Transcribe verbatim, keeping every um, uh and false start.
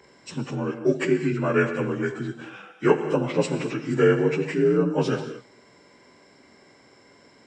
Azt mondtam, hogy oké, okay, így már értem, hogy létezik. Jó, te most azt mondtad, hogy ideje volt, hogy kijöjjön, azért